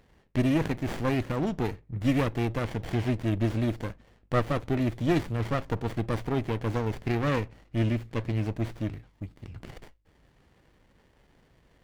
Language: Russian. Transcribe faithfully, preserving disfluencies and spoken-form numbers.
Переехать из своей халупы в девятый этаж общежития без лифта. По факту лифт есть, но шахта после постройки оказалась кривая, и лифт так и не запустили. Охуительно, блядь.